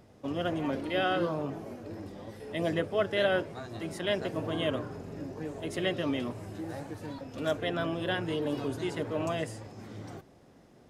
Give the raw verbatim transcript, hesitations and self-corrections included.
No era ni malcriado. En el deporte era excelente compañero, excelente amigo. Una pena muy grande y la injusticia como es.